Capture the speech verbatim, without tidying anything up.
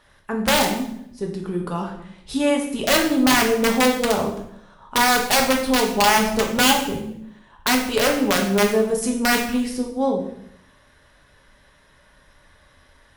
And then, said the Gruagach, he is the only man in the whole world I have ever told why I stopped laughing, and the only one who has ever seen my piece of wool.